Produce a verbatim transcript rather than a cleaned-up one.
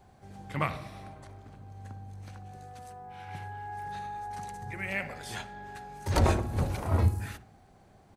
Come on. Give me a hand with this. Yeah.